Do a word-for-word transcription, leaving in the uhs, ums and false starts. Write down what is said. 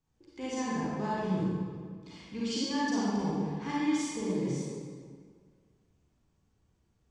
떼장갑과 비누. 육십 년 전통 한일 스테인리스.